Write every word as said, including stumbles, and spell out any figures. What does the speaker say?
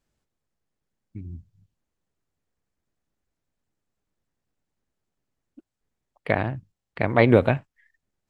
Ừ. Cá cá bay được á?